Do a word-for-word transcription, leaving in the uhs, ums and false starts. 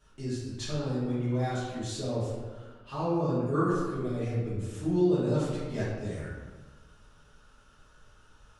is the time when you ask yourself, how on earth could I have been fool enough to get there?